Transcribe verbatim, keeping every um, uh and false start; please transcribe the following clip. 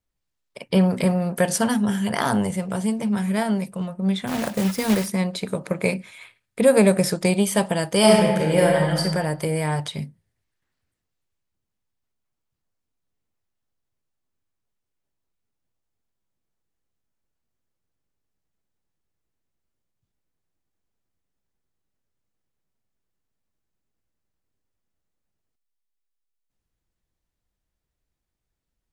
en, en personas más grandes, en pacientes más grandes, como que me llama la atención que sean chicos, porque creo que lo que se utiliza para T E A es risperidona, no sé para T D A H.